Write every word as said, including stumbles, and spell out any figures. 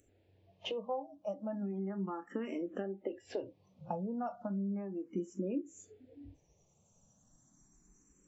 Zhu Hong, Edmund William Barker, and Tan Teck Soon. Are you not familiar with these names?